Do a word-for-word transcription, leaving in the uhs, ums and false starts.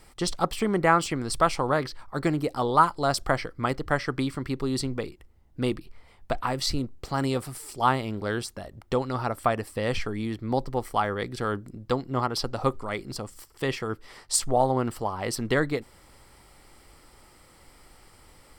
just upstream and downstream of the special regs are going to get a lot less pressure. Might the pressure be from people using bait? Maybe. But I've seen plenty of fly anglers that don't know how to fight a fish or use multiple fly rigs or don't know how to set the hook right, and so fish are swallowing flies, and they're getting